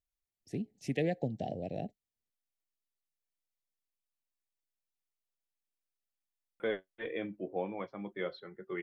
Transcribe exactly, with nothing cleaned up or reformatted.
¿Sí? Sí te había contado, ¿verdad? Ese empujón o esa motivación que tuviste.